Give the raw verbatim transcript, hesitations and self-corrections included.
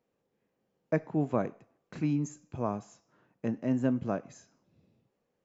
Ocuvite, Cleanz Plus, and Enzyplex.